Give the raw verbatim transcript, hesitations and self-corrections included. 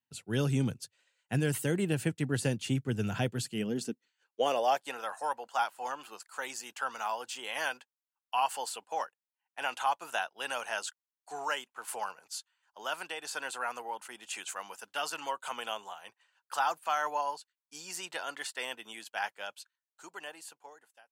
real humans. And they're thirty to fifty percent cheaper than the hyperscalers that want to lock into their horrible platforms with crazy terminology and awful support. And on top of that, Linode has great performance. eleven data centers around the world for you to choose from, with a dozen more coming online. Cloud firewalls, easy to understand and use backups, Kubernetes support if that